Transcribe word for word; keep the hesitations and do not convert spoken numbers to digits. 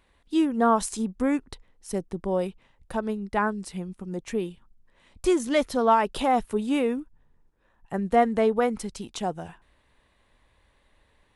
"You nasty brute," said the boy, coming down to him from the tree. "'Tis little I care for you." And then they went at each other.